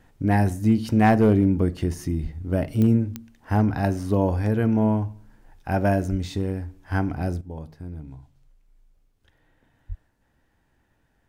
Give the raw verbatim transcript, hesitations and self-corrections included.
نزدیک نداریم با کسی و این هم از ظاهر ما عوض میشه هم از باطن ما.